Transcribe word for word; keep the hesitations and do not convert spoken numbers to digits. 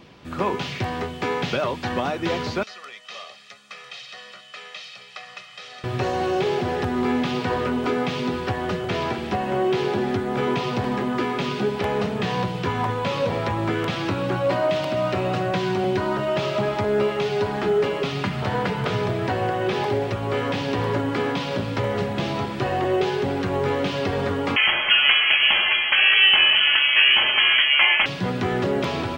Coach, belts by the Accessory Club.